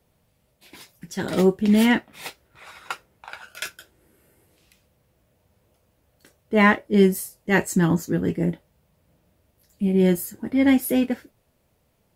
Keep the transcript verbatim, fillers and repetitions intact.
to open it. That is, that smells really good. It is, what did I say? The